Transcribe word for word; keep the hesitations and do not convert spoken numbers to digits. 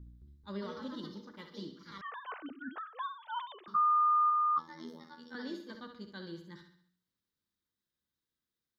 อวัยวะเพศหญิงที่ปกติคลิตอริสแล้วก็คลิตอริสนะ